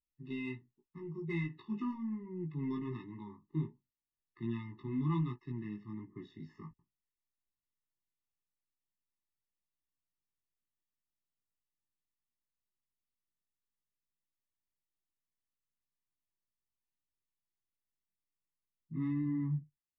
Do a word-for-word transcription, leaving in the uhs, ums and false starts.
이게 한국의 토종 동물은 아닌 것 같고 그냥 동물원 같은 데에서는 볼 수 있어. 음,